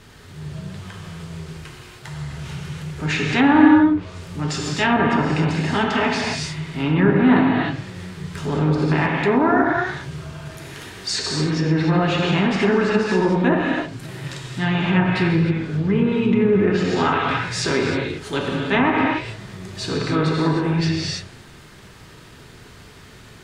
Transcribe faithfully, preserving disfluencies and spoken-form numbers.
Push it down. Once it's down, it's up against the contacts, and you're in. Close the back door. Squeeze it as well as you can. It's going to resist a little bit. Now you have to redo this lock. So you flip it back, so it goes over these